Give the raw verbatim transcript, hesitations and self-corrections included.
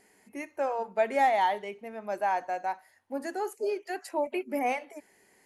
थी तो बढ़िया यार, देखने में मजा आता था। मुझे तो उसकी जो छोटी बहन थी